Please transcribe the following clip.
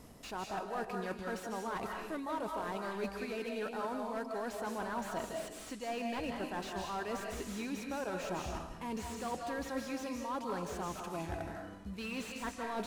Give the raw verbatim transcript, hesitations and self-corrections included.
Shop at work in your personal life for modifying or recreating your own work or someone else's. Today, many professional artists use Photoshop, and sculptors are using modeling software. These technological